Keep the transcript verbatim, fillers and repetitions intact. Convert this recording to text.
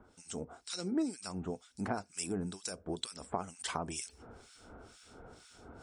中，他的命运当中，你看每个人都在不断的发生差别。